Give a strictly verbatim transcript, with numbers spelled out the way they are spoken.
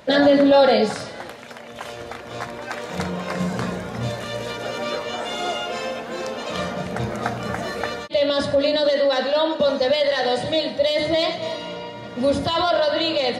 Hernández Flores. Masculino de Duatlón Pontevedra dos mil trece, Gustavo Rodríguez.